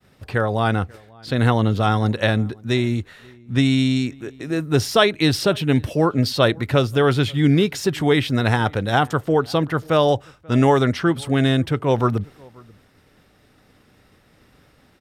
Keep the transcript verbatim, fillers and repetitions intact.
Carolina, Saint Helena's Island, and the the the site is such an important site because there was this unique situation that happened after Fort Sumter fell. The Northern troops went in, took over the